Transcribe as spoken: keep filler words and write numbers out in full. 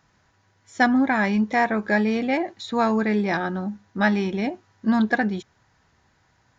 Samurai interroga Lele su Aureliano, ma Lele non tradisce.